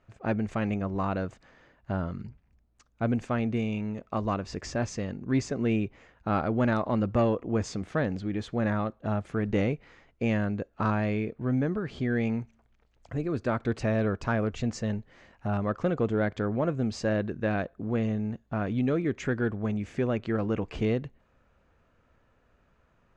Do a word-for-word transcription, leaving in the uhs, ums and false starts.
I've been finding a lot of, um, I've been finding a lot of success in. Recently, uh, I went out on the boat with some friends. We just went out uh, for a day, and I remember hearing, I think it was Doctor Ted or Tyler Chinson, um, our clinical director. One of them said that when uh, you know you're triggered when you feel like you're a little kid.